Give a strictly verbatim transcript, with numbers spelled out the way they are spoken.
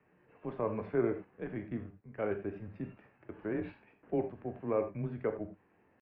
fost o atmosferă efectiv în care te-ai simțit că trăiești sportul popular, muzica populară.